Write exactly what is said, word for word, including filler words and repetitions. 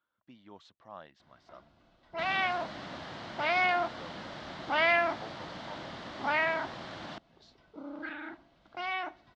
Be your surprise, my son.